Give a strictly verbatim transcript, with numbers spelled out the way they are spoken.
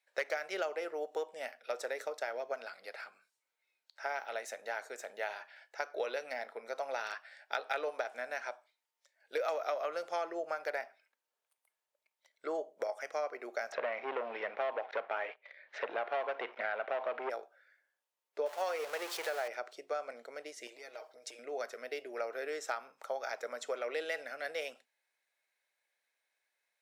แต่การที่เราได้รู้ปุ๊บเนี่ยเราจะได้เข้าใจว่าวันหลังอย่าทำถ้าอะไรสัญญาคือสัญญาถ้ากลัวเรื่องงานคุณก็ต้องลาอารมณ์แบบนั้นนะครับหรือเอาเอาเอาเรื่องพ่อลูกมั่งก็ได้ลูกบอกให้พ่อไปดูการแสดงที่โรงเรียนพ่อบอกจะไปเสร็จแล้วพ่อก็ติดงานแล้วพ่อก็เบี้ยวตัวพ่อเองไม่ได้คิดอะไรครับคิดว่ามันก็ไม่ได้ซีเรียสหรอกจริงๆลูกอาจจะไม่ได้ดูเราด้วยซ้ำเขาอาจจะมาชวนเราเล่นๆเท่านั้นเอง